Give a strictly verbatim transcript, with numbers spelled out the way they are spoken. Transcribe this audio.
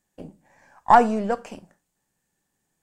Are you looking?